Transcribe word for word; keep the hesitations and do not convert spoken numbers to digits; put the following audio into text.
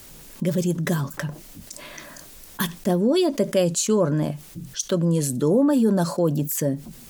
говорит Галка. Оттого я такая черная, что гнездо мое находится